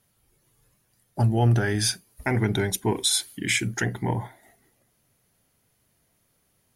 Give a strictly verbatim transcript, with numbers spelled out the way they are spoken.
On warm days, and when doing sports, you should drink more.